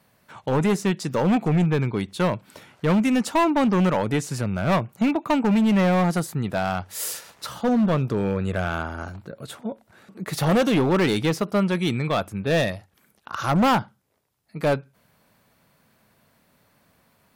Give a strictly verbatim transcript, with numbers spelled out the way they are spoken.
어디에 쓸지 너무 고민되는 거 있죠? 영디는 처음 번 돈을 어디에 쓰셨나요? 행복한 고민이네요 하셨습니다. 처음 번 돈이라 저, 그 전에도 요거를 얘기했었던 적이 있는 것 같은데 아마 그러니까